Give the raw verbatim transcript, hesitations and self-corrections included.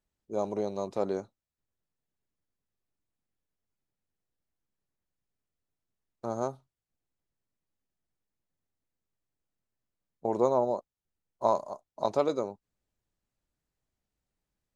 Yağmur yanında Antalya. Aha. Oradan ama A- A- Antalya'da mı?